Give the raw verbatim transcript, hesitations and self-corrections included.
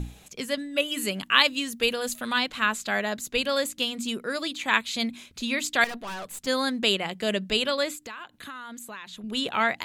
is amazing. I've used Betalist for my past startups. Betalist gains you early traction to your startup while it's still in beta. Go to betalist.com slash we are